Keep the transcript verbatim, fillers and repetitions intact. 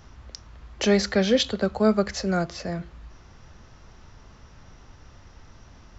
джой скажи что такое вакцинация